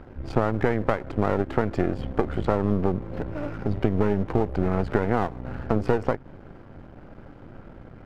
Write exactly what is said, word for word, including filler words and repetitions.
So I'm going back to my early twenties, books which I remember as being very important when I was growing up. And so it's like